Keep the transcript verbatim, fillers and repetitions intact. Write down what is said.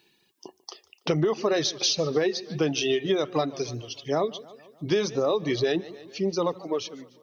També ofereix serveis d'enginyeria de plantes industrials, des del disseny fins a la comercialització.